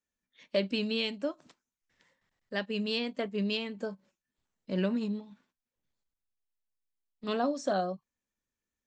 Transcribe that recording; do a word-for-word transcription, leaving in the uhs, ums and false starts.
El pimiento, la pimienta, el pimiento, es lo mismo. ¿No lo has usado?